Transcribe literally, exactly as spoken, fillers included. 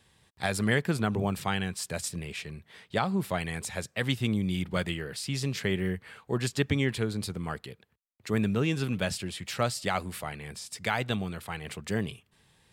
As America's number one finance destination, Yahoo Finance has everything you need, whether you're a seasoned trader or just dipping your toes into the market. Join the millions of investors who trust Yahoo Finance to guide them on their financial journey.